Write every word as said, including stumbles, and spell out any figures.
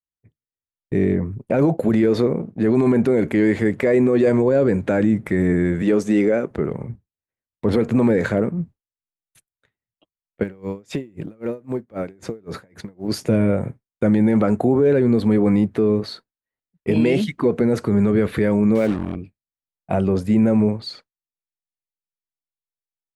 Eh, Algo curioso, llegó un momento en el que yo dije que, ay, no, ya me voy a aventar y que Dios diga, pero por suerte no me dejaron. Pero sí, la verdad, muy padre. Eso de los hikes me gusta. También en Vancouver hay unos muy bonitos. En Sí. México, apenas con mi novia fui a uno al, a los Dínamos.